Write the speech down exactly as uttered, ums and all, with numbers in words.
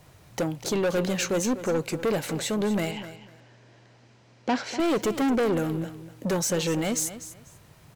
Donc il l'aurait bien choisi pour occuper la fonction de maire. Parfait était un bel homme. Dans sa jeunesse,